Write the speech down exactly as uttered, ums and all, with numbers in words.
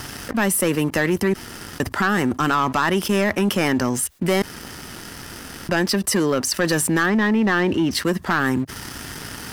by saving thirty-three percent with Prime on all body care and candles. Then bunch of tulips for just nine ninety-nine each with Prime.